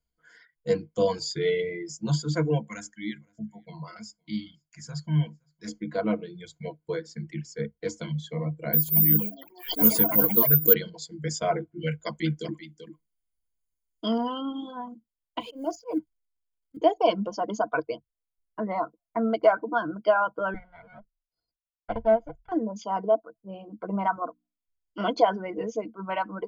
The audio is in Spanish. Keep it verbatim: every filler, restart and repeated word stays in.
Entonces, no sé, o sea, como para escribir un poco más y quizás como explicarle a los niños cómo puede sentirse esta emoción a través de un libro. No sé, ¿por dónde podríamos empezar el primer capítulo? capítulo? Mm, ay, no sé, antes de empezar esa parte, o sea, a mí me queda como, me quedaba todavía nada. Porque a veces cuando se habla pues, del primer amor, muchas veces el primer amor